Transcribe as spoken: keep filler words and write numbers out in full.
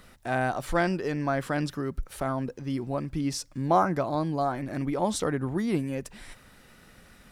Uh, a friend in my friends group found the One Piece manga online, and we all started reading it.